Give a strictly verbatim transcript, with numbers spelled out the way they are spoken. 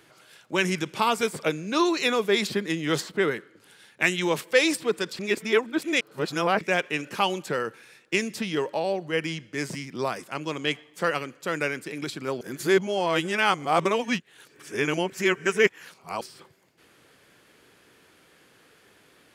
When he deposits a new innovation in your spirit, and you are faced with the like that encounter into your already busy life. I'm going to make turn, I'm going to turn that into English a little and say more. You know, I'm going to say more.